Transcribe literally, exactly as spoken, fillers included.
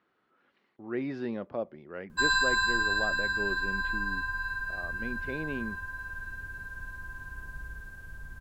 raising a puppy, right? Just like there's a lot that goes into uh, maintaining